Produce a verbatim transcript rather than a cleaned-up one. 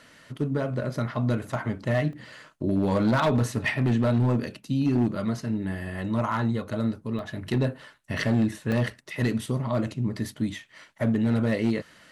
توت بقى ابدا مثلا احضر الفحم بتاعي واولعه، بس ما بحبش بقى ان هو يبقى كتير ويبقى مثلا آه، النار عاليه والكلام ده كله، عشان كده هيخلي الفراخ تتحرق بسرعه ولكن ما تستويش. بحب ان انا بقى ايه